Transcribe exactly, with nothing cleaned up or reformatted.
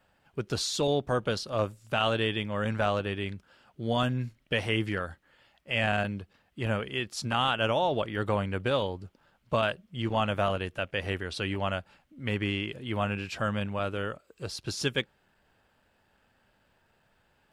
with the sole purpose of validating or invalidating one behavior. And, you know, it's not at all what you're going to build, but you want to validate that behavior. So you want to, maybe you want to determine whether a specific